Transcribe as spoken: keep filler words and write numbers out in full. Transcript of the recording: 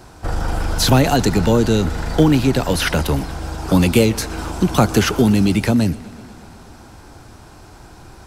Zwei alte Gebäude, ohne jede Ausstattung, ohne Geld und praktisch ohne Medikamente.